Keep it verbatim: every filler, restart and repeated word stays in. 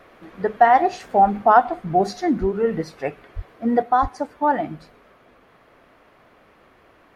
The parish formed part of Boston Rural District in the Parts of Holland.